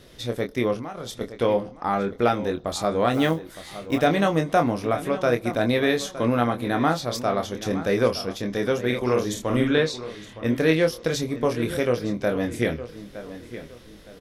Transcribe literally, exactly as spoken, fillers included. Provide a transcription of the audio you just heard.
efectivos más respecto al plan del pasado año y también aumentamos la flota de quitanieves con una máquina más hasta las ochenta y dos, ochenta y dos vehículos disponibles, entre ellos tres equipos ligeros de intervención.